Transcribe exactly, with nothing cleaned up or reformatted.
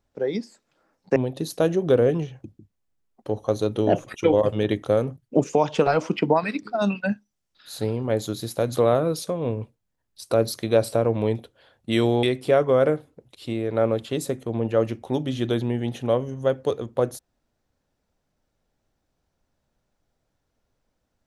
pra isso? Tem muito estádio grande por causa do É, porque futebol o, americano. o forte lá é o futebol americano, né? Sim, mas os estádios lá são estádios que gastaram muito. E eu vi aqui agora que na notícia que o Mundial de Clubes de dois mil e vinte e nove vai, po- pode